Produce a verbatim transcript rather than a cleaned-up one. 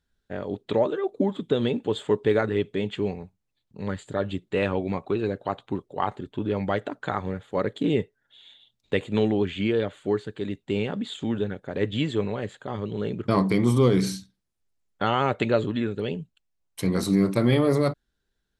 É, o Troller eu curto também, pô, se for pegar de repente um, uma estrada de terra, alguma coisa, ele é quatro por quatro e tudo, e é um baita carro, né? Fora que tecnologia e a força que ele tem é absurda, né, cara? É diesel, não é esse carro? Eu não lembro. Não, tem dos dois. Ah, tem gasolina também? Tem gasolina também, mas não é.